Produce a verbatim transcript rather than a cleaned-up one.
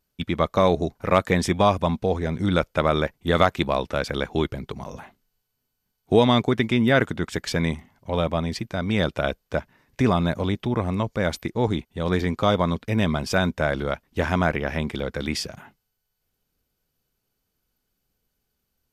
Hiipivä kauhu rakensi vahvan pohjan yllättävälle ja väkivaltaiselle huipentumalle. Huomaan kuitenkin järkytyksekseni olevani sitä mieltä, että tilanne oli turhan nopeasti ohi ja olisin kaivannut enemmän säntäilyä ja hämäriä henkilöitä lisää.